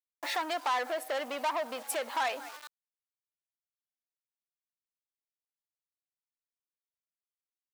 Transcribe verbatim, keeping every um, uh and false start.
সঙ্গে পারভেজের বিবাহ বিচ্ছেদ হয়।